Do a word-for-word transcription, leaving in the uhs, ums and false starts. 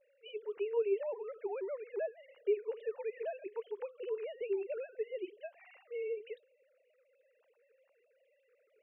Y el motivo era una nueva novedad. El Consejo Regional y por supuesto la unidad técnica, los especialistas, eh, que